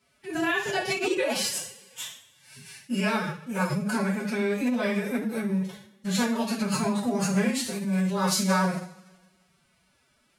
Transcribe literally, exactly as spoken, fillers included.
Inderdaad, dat denk ik best. Ja, nou, hoe kan ik het uh, inleiden? Uh, uh, we zijn altijd een groot koor geweest. In uh, de laatste jaren